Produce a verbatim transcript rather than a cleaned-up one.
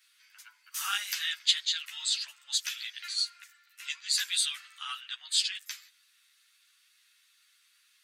I am Chanchal Bose from Mosby Linux. In this episode, I'll demonstrate